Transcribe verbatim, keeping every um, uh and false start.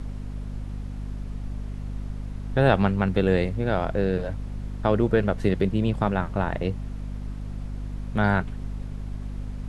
ก็แบบมันมันไปเลยพี่ก็เออเขาดูเป็นแบบศิลปินที่มีความหลากหลายมาก